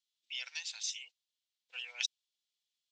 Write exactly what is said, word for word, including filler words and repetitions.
viernes así, rollo